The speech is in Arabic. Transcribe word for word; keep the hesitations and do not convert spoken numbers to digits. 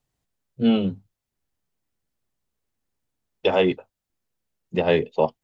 امم. دي حقيقة. دي حقيقة صح.